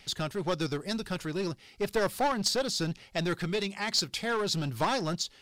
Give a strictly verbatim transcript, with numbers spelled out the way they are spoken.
this country, whether they're in the country legally, if they're a foreign citizen and they're committing acts of terrorism and violence,